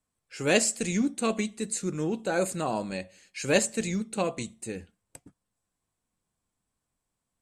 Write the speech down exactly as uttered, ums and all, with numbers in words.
Schwester Jutta bitte zur Notaufnahme, Schwester Jutta bitte.